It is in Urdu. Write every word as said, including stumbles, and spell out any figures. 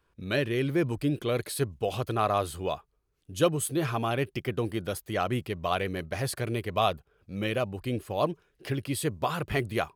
میں ریلوے بکنگ کلرک سے بہت ناراض ہوا جب اس نے ہمارے ٹکٹوں کی دستیابی کے بارے میں بحث کرنے کے بعد میرا بکنگ فارم کھڑکی سے باہر پھینک دیا۔